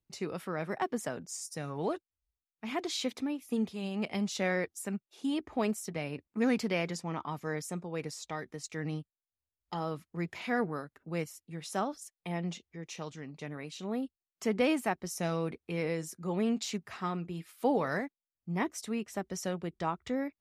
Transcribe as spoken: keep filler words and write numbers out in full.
to a Forever episode. So I had to shift my thinking and share some key points today. Really today, I just want to offer a simple way to start this journey of repair work with yourselves and your children generationally. Today's episode is going to come before next week's episode with Doctor